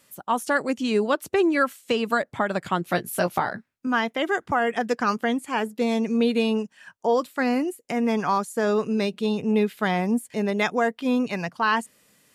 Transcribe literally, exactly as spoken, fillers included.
I'll start with you. What's been your favorite part of the conference so far? My favorite part of the conference has been meeting old friends and then also making new friends in the networking, in the class.